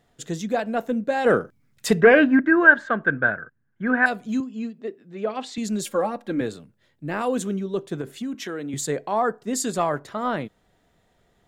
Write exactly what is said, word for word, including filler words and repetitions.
because you got nothing better. Today, you do have something better. You have, you, you, the, the off season is for optimism. Now is when you look to the future and you say, Art, this is our time.